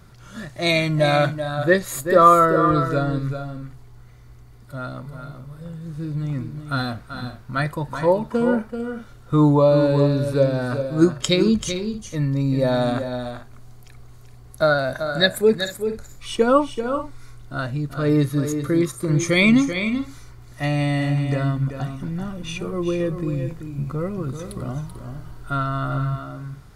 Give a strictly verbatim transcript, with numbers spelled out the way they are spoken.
And, uh, and uh, this stars, um, um, um, what is his name? Uh, uh, Michael Colter, who was uh, Luke Cage in the uh, uh, Netflix show. Uh, he plays his priest in training. And um, I am not sure where the girl is from. Um,